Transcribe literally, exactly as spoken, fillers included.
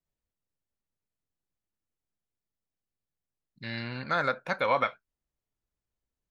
อืมไม่แล้วถ้าเกิดว่าแบบ